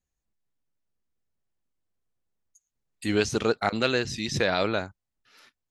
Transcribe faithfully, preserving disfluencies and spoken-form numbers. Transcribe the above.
Y ves, re- ándale, sí se habla.